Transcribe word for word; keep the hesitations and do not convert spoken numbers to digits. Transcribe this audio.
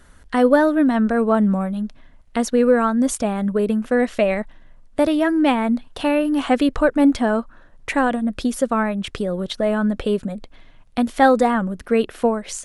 I well remember one morning, as we were on the stand waiting for a fare, that a young man, carrying a heavy portmanteau, trod on a piece of orange peel which lay on the pavement, and fell down with great force.